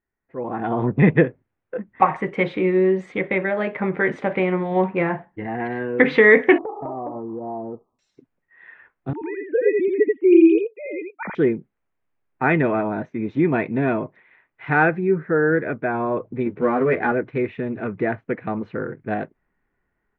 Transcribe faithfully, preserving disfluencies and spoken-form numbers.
for a while. Box of tissues, your favorite like comfort stuffed animal. Yeah, yes. For sure. Oh, yes. Actually, I know I'll ask you because you might know. Have you heard about the Broadway adaptation of Death Becomes Her that